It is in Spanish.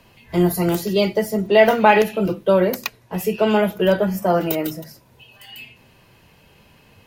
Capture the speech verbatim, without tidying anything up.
En los años siguientes se emplearon varios conductores, así como los pilotos estadounidenses.